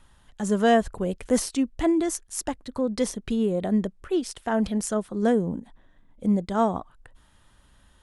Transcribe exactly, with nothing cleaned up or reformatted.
As of earthquake, the stupendous spectacle disappeared, and the priest found himself alone, in the dark.